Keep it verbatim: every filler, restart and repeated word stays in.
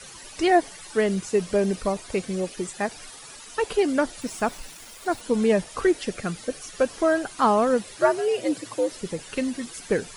"Dear friend," said Bonaparte, taking off his hat, "I came not to sup, not for mere creature comforts, but for an hour of brotherly intercourse with a kindred spirit."